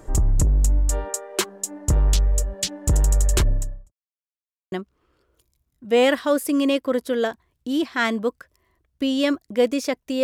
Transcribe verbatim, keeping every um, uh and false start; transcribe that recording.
വെയർഹൗസിംഗിനെക്കുറിച്ചുള്ള ഈ handbook, P M ഗതിശക്തിയെ